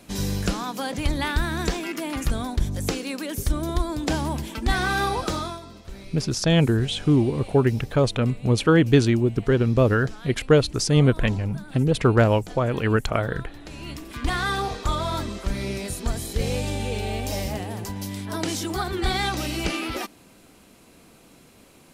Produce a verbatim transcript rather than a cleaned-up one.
Covered in light and snow, the city will soon go. Now, oh. Missus Sanders, who, according to custom, was very busy with the bread and butter, expressed the same opinion, and Mister Rattle quietly retired. Now on Christmas Day, I wish you were married.